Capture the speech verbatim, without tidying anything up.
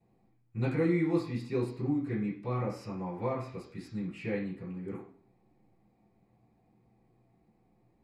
На краю его свистел струйками пара самовар с расписным чайником наверху.